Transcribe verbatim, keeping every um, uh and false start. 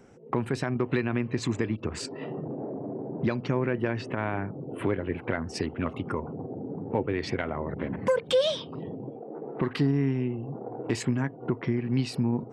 confesando plenamente sus delitos. Y aunque ahora ya está fuera del trance hipnótico, obedecerá la orden. ¿Por qué? Porque es un acto que él mismo